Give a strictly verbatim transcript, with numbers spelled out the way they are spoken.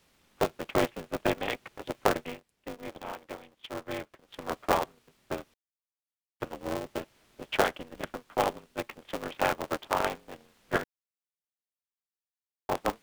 but the choices that they make as a part of the Institute. We have an ongoing survey of consumer problems in the world that is tracking the different problems that consumers have over time and very of them.